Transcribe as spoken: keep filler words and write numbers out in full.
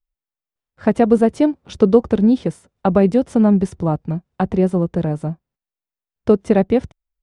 Хотя бы за тем, что доктор Нихес обойдется нам бесплатно, отрезала Тереза. Тот терапевт,